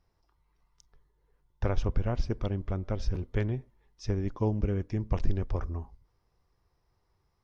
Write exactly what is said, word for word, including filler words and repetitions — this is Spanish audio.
Tras operarse para implantarse el pene, se dedicó un breve tiempo al cine porno.